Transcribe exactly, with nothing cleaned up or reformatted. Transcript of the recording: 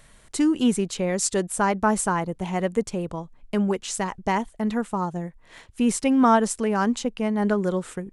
Two easy chairs stood side by side at the head of the table, in which sat Beth and her father, feasting modestly on chicken and a little fruit.